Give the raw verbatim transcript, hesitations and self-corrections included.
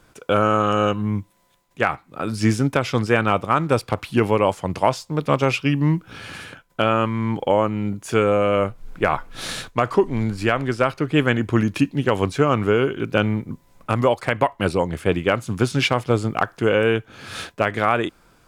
Ähm, ja, also sie sind da schon sehr nah dran. Das Papier wurde auch von Drosten mit unterschrieben. Ähm, und äh, ja, mal gucken. Sie haben gesagt, okay, wenn die Politik nicht auf uns hören will, dann haben wir auch keinen Bock mehr, so ungefähr. Die ganzen Wissenschaftler sind aktuell da gerade